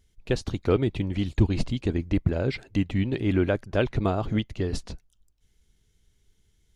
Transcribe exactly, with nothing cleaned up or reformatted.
Castricum est une ville touristique avec des plages, des dunes et le lac d'Alkmaar Uitgeest.